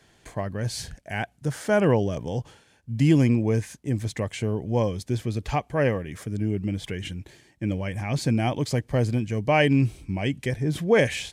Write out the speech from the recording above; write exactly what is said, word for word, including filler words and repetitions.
progress at the federal level dealing with infrastructure woes. This was a top priority for the new administration in the White House, and now it looks like President Joe Biden might get his wish.